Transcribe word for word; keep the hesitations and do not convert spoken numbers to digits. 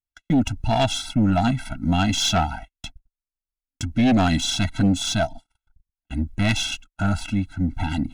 you to pass through life at my side, to be my second self and best earthly companion.